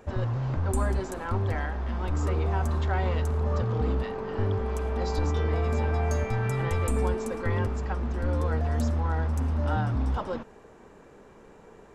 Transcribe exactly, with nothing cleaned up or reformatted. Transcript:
The, the word isn't out there, and like I say, you have to try it to believe it, and it's just amazing. And I think once the grants come through, or there's more um, public